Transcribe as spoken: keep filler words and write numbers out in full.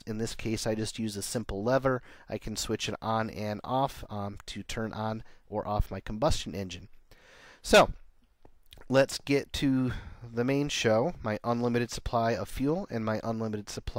In this case, I just use a simple lever. I can switch it on and off um, to turn on or off my combustion engine. So let's get to the main show, my unlimited supply of fuel and my unlimited supply